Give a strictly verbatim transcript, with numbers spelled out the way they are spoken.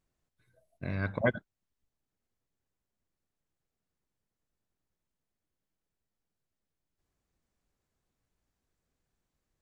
É, qual é-